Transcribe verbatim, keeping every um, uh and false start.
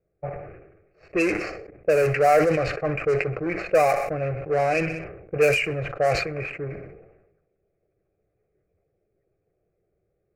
states that a driver must come to a complete stop when a blind pedestrian is crossing the street.